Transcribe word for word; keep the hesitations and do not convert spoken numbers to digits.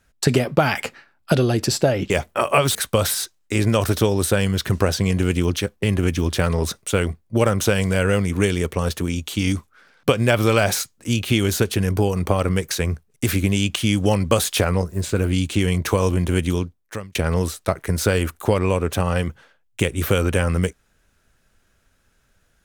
to get back at a later stage. Yeah, I was bus is not at all the same as compressing individual ch- individual channels. So what I'm saying there only really applies to E Q. But nevertheless, E Q is such an important part of mixing. If you can E Q one bus channel instead of EQing twelve individual drum channels, that can save quite a lot of time, get you further down the mix.